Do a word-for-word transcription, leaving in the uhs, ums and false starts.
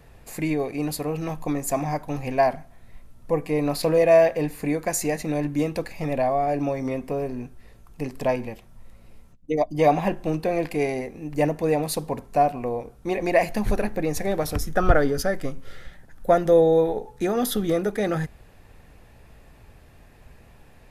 frío y nosotros nos comenzamos a congelar, porque no solo era el frío que hacía, sino el viento que generaba el movimiento del, del tráiler. Llega- Llegamos al punto en el que ya no podíamos soportarlo. Mira, mira, esta fue otra experiencia que me pasó así tan maravillosa de que cuando íbamos subiendo que nos